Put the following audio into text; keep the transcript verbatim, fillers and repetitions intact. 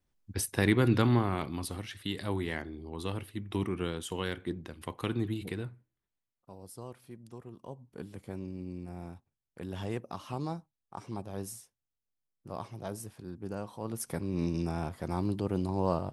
بس تقريبا ده ما ما ظهرش فيه قوي، يعني هو ظهر فيه بدور صغير جدا، فكرني بيه كده. هو ظهر فيه بدور الأب اللي كان اللي هيبقى حما أحمد عز. لو أحمد عز في البداية خالص كان كان عامل دور إن هو